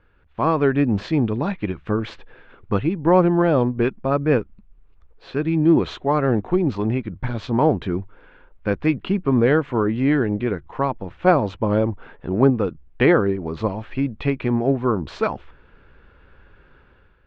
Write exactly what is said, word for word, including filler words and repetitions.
Father didn't seem to like it at first, but he brought him round bit by bit. Said he knew a squatter in Queensland he could pass 'em on to, that they'd keep 'em there for a year and get a crop of fowls by 'em, and when the dairy was off he'd take him over himself.